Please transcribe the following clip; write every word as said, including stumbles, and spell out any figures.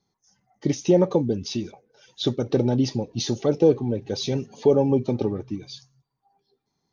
Cristiano convencido, su paternalismo y su falta de comunicación fueron muy controvertidas.